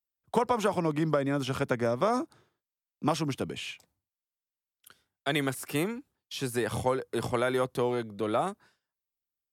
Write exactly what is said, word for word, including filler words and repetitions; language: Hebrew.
כל פעם שאנחנו נוגעים בעניין הזה של חטא הגאווה, משהו משתבש. אני מסכים שזה יכול, יכולה להיות תיאוריה גדולה,